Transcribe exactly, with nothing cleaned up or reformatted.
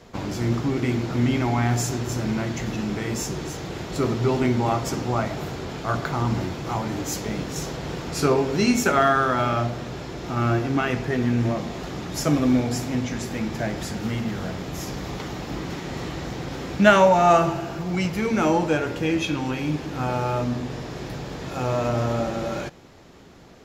including amino acids and nitrogen bases. So the building blocks of life are common out in space. So these are, uh, uh, in my opinion, well, some of the most interesting types of meteorites. Now, uh, we do know that occasionally um, uh,